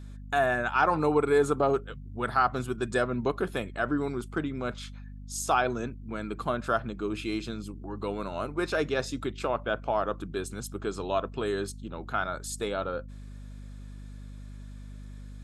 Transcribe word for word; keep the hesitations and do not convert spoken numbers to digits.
And I don't know what it is about what happens with the Devin Booker thing. Everyone was pretty much silent when the contract negotiations were going on, which I guess you could chalk that part up to business, because a lot of players, you know, kind of stay out of